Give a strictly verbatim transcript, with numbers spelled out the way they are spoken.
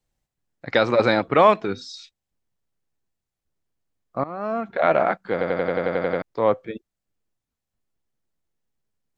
Aquelas lasanhas prontas? Ah, caraca. Top, hein?